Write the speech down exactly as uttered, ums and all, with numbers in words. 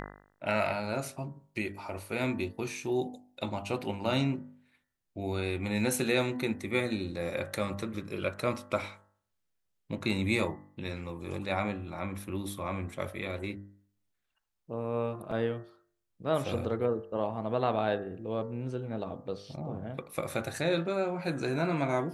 انا اصحاب بي- حرفيا بيخشوا ماتشات اونلاين، ومن الناس اللي هي ممكن تبيع الاكونتات بت- الاكونت بتاعها، ممكن يبيعه لانه بيقول لي عامل عامل فلوس وعامل مش عارف ايه عليه. اه ايوه. لا انا ف... مش الدرجات دي بصراحة، انا بلعب عادي اللي هو بننزل نلعب بس، اه ف... فاهم. ف- فتخيل بقى واحد زي ده انا ما